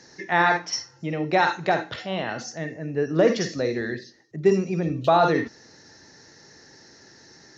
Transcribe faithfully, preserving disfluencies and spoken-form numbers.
act, you know, got got passed, and, and the legislators didn't even bother